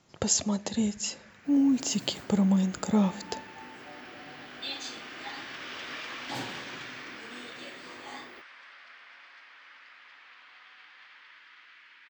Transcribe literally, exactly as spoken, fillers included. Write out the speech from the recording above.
посмотреть мультики про майнкрафт